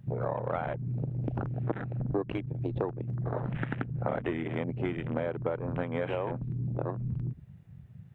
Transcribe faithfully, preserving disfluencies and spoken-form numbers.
We're all right. We'll keep him, he told me. Uh, did he indicate he's mad about anything else? No, no.